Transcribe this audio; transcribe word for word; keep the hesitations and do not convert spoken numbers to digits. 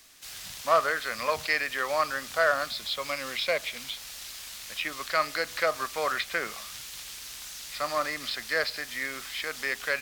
mothers and located your wandering parents at so many receptions that you've become good cub reporters too. Someone even suggested you should be accredited